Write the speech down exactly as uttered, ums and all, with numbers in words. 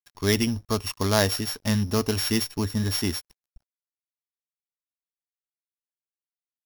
creating protoscolysis and daughter cysts within the cyst.